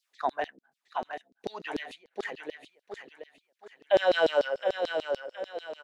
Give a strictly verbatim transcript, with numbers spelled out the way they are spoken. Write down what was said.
quand même, quand même, peau de la vie, peau de la vie, peau de la vie, peau de la vie. Euh, euh, euh,